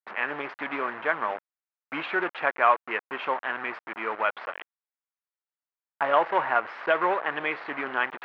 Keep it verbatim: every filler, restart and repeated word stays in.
Anime Studio in general, be sure to check out the official Anime Studio website. I also have several Anime Studio nine